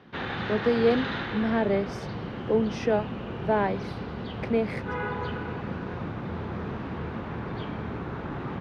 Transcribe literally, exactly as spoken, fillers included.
Blodeuyn, Mharis, Bownsio, Faeth, Cnicht.